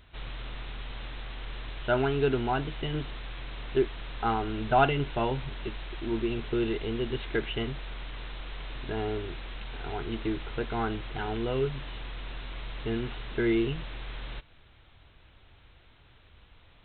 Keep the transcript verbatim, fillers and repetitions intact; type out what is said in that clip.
So when you go to ModTheSims, the um, .info, it will be included in the description. Then I want you to click on Downloads, Sims three.